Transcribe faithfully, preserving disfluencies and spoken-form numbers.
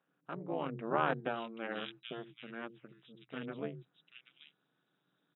I'm going to ride down there, Ferguson answered constrainedly.